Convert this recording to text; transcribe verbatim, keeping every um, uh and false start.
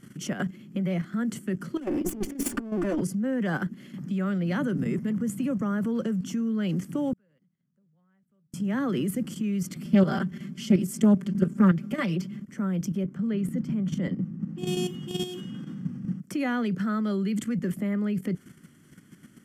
in their hunt for clues into the schoolgirl's murder. The only other movement was the arrival of Julene Thorburn, the wife of Tiali's accused killer. She stopped at the front gate, trying to get police attention. Tiali Palmer lived with the family for